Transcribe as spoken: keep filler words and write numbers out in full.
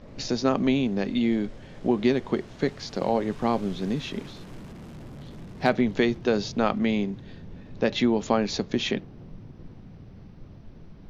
This does not mean that you will get a quick fix to all your problems and issues. Having faith does not mean that you will find sufficient